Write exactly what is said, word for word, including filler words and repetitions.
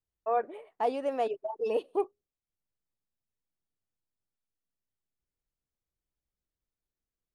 Por favor, ayúdeme a ayudarle.